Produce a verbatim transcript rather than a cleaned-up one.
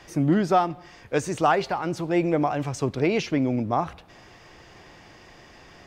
Es ist mühsam, es ist leichter anzuregen, wenn man einfach so Drehschwingungen macht.